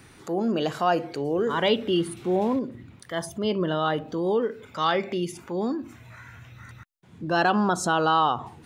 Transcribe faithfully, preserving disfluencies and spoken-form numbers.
spoon மிளகாய்த்தூள், அரை teaspoon Kashmir மிளகாய்த்தூள், கால் டீஸ்பூன் கரம் மசாலா,